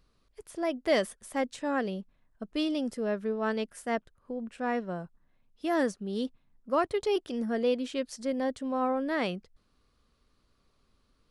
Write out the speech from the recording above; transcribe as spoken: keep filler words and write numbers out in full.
"It's like this," said Charlie, appealing to everyone except Hoopdriver. "Here's me. Got to take in her ladyship's dinner tomorrow night."